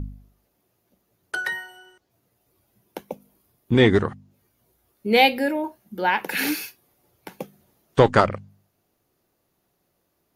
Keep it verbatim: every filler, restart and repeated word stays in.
Negro. Negro, black. Tocar.